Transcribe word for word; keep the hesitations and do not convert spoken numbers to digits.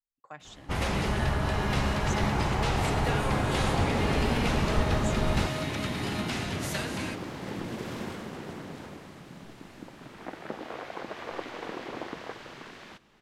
question.